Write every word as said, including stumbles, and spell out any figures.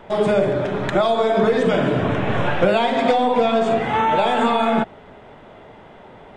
To Melbourne, Brisbane. But it ain't the Gold Coast, it ain't home.